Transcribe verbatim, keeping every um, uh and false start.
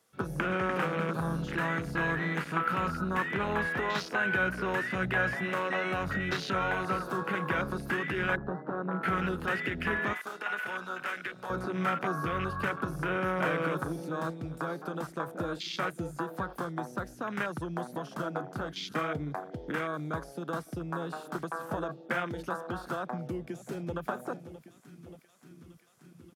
Punchlines sorgen nicht für krassen Applaus. Du hast dein Geld so vergessen, alle lachen dich aus. Als du kein Geld, was du direkt aus deinem Königreich gekickt war für deine Freunde, dann gib heute mehr Persönlichkeit besitzt. Elke hat ein Date und es läuft echt scheiße. Sie fuckt bei mir Sex haben mehr, so muss noch schnell einen Text schreiben. Ja, merkst du das denn nicht? Du bist voller Bärm, ich lass mich raten, du gehst in deine Freizeit.